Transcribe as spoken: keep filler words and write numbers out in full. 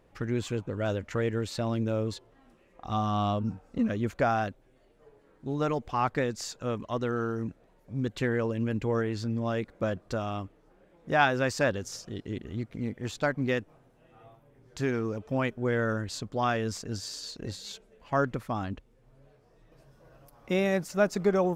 producers, but rather traders selling those. Um, you know, you've got little pockets of other material inventories and the like, but uh, yeah, as I said, it's you, you, you're starting to get to a point where supply is is is hard to find. And so that's a good overview